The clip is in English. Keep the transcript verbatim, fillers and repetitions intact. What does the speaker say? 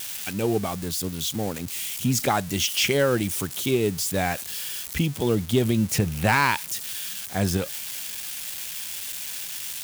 I know about this till this morning. He's got this charity for kids that people are giving to that as a